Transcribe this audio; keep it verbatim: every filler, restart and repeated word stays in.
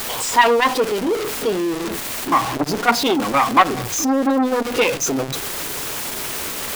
使い分けてるっていう。まあ難しいのがまずツールによってその